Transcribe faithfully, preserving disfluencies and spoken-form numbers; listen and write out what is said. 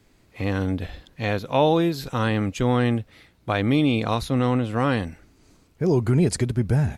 And as always, I am joined by Meanie, also known as Ryan. Hello, Goonie. It's good to be back.